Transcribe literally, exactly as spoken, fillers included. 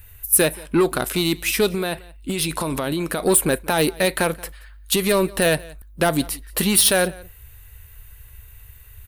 C. Luca Filip, siódme Jiří Konvalinka, ósme Ty Eckart, dziewiąte David Trischer,